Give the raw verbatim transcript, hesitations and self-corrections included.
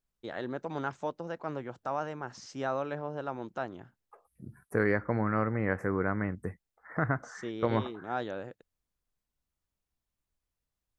Y él me tomó unas fotos de cuando yo estaba demasiado lejos de la montaña. Te veías como una hormiga, seguramente. Como, Sí, nada, yo de-